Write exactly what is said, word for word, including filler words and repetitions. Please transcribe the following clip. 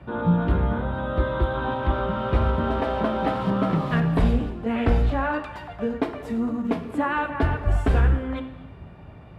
I take that job, look to the top.